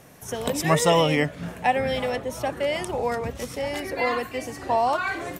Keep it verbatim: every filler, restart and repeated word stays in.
cylinder. It's Marcelo here. I don't really know what this stuff is or what this is or what this is called.